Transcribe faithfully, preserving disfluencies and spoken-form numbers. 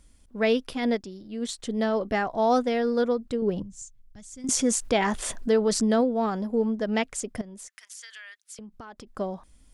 Ray Kennedy used to know about all their little doings, but since his death, there was no one whom the Mexicans considered simpatico.